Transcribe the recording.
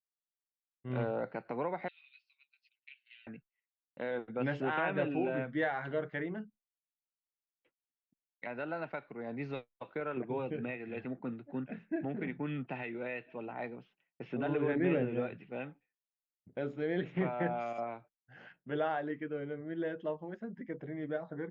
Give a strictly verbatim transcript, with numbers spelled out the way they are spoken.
امم. آه كانت تجربه حلوه يعني. آه بس ناس فاهم قاعده فوق ال- بتبيع احجار كريمه. يعني ده اللي انا فاكره، يعني دي الذاكره اللي جوه دماغي دلوقتي، ممكن تكون ممكن يكون تهيؤات ولا حاجه، بس بس ده هو اللي جوه غالبا دماغي يعني. دلوقتي فاهم. بس مين ف اللي- بالعقل كده، مين اللي هيطلع فوق سانت كاترين يبيع